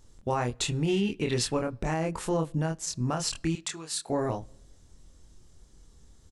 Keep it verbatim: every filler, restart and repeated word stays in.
Why, to me it is what a bag full of nuts must be to a squirrel.